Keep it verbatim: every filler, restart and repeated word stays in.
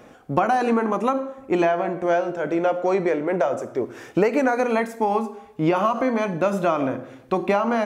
बड़ा एलिमेंट मतलब eleven, twelve, thirteen, आप कोई भी एलिमेंट डाल सकते हो। लेकिन अगर लेट्स सपोज यहां पे मैं दस डालना है तो क्या मैं